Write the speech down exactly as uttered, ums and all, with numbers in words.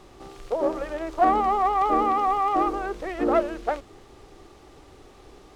Pour les